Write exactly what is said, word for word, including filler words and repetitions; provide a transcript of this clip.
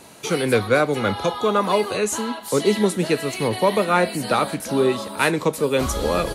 Schon in der Werbung mein Popcorn am Aufessen und ich muss mich jetzt erstmal vorbereiten. Dafür tue ich einen Kopfhörer ins Ohr